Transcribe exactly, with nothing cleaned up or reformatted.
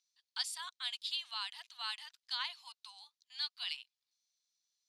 असा आणखी वाढत वाढत काय होतो न कळे.